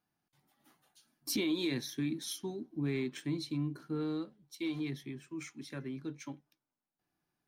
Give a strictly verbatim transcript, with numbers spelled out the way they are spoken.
剑叶水苏为唇形科剑叶水苏属下的一个种。